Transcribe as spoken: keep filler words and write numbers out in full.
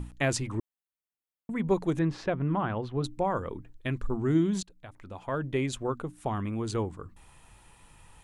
As he grew, every book within seven miles was borrowed and perused after the hard day's work of farming was over.